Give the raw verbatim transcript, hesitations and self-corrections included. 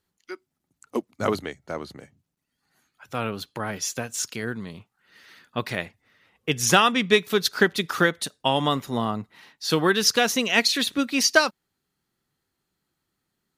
Oh, that was me. That was me. I thought it was Bryce. That scared me. Okay. It's Zombie Bigfoot's Cryptid Crypt all month long. So we're discussing extra spooky stuff.